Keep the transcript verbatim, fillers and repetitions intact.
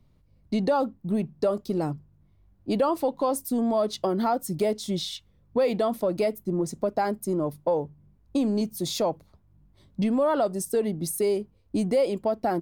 the dog greed don kill am. E don focus too much on how to get rich wey e don forget the most important thing of all, im need to chop. The moral of the story be say e dey important